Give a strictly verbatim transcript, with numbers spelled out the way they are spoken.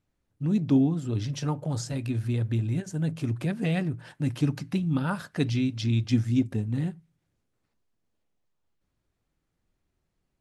No idoso, a gente não consegue ver a beleza naquilo que é velho, naquilo que tem marca de, de, de vida, né?